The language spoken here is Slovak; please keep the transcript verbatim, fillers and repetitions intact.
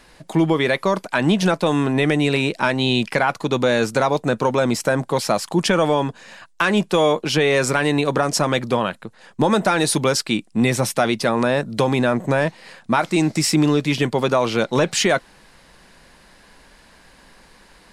klubový rekord a nič na tom nemenili ani krátkodobé zdravotné problémy Stamkosa s Kučerovom, ani to, že je zranený obranca McDonagh. Momentálne sú blesky nezastaviteľné, dominantné. Martin, ty si minulý týždeň povedal, že lepšie